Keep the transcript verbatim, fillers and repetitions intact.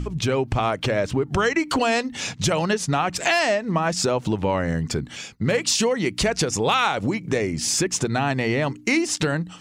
of Joe podcast with Brady Quinn, Jonas Knox, and myself, LeVar Arrington. Make sure you catch us live weekdays, six to nine a.m. Eastern